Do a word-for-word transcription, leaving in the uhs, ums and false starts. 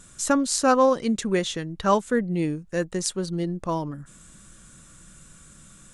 Some subtle intuition, Telford knew that this was Min Palmer.